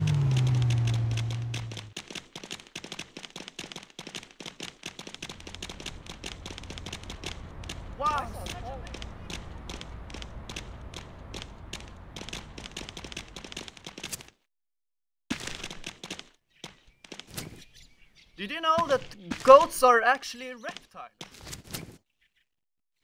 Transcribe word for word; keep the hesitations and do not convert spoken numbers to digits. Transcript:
Wow. Did you know that goats are actually reptiles?